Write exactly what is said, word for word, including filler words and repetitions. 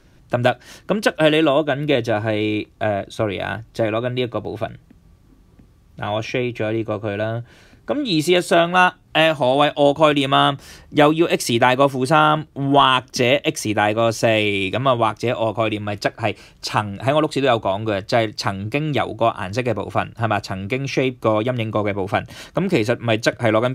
得唔得？咁即係你攞緊嘅就係、是、誒、呃、sorry 啊，就係攞緊呢一個部分。嗱，我 share 咗呢個佢啦。咁而事實上啦，誒、呃、何謂我概念啊？又要 x 大過負三，或者 x 大過四，咁啊或者我概念咪即係曾喺我碌屎都有講嘅，就係、是、曾經有過顏色嘅部分，係嘛？曾經 shape 過陰影過嘅部分，咁其實咪即係攞緊